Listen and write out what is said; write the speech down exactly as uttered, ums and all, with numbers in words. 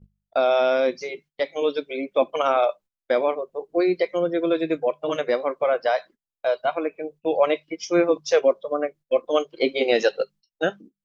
আহ, যে টেকনোলজি গুলি তখন আহ, ব্যবহার হতো, ওই টেকনোলজি গুলো যদি বর্তমানে ব্যবহার করা যায়, আহ, তাহলে কিন্তু অনেক কিছুই হচ্ছে বর্তমানে বর্তমানকে এগিয়ে নিয়ে যেত না?